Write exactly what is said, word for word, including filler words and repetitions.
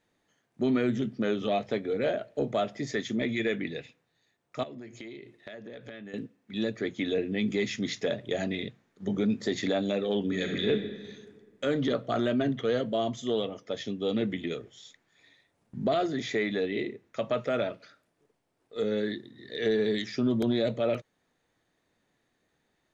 Bu mevcut mevzuata göre o parti seçime girebilir. Kaldı ki H D P'nin milletvekillerinin geçmişte, yani bugün seçilenler olmayabilir, önce parlamentoya bağımsız olarak taşındığını biliyoruz. Bazı şeyleri kapatarak, e, e, şunu bunu yaparak